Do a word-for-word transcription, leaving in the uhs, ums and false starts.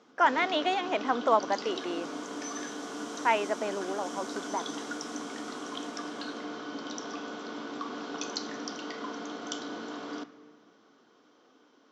ก่อนหน้านี้ก็ยังเห็นทำตัวปกติดีใครจะไปรู้หรอกเขาคิดแบบนั้น